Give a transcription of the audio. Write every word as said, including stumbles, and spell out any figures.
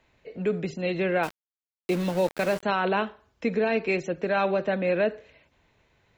dubbisnee jirra. Dhimma hokkara saalaa Tigraay keessatti raawwatame irratti